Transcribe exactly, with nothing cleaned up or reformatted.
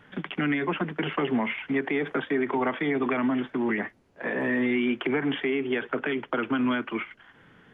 Επικοινωνιακός αντιπερισπασμός, γιατί έφτασε η δικογραφία για τον Καραμάνλη στη Βουλή. Ε, η κυβέρνηση ίδια στα τέλη του περασμένου έτους